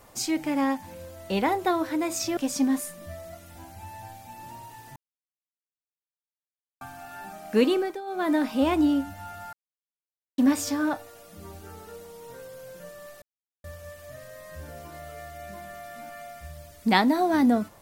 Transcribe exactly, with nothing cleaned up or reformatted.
集から選んだお話を消します。グリム童話の部屋に行きましょう。ななわの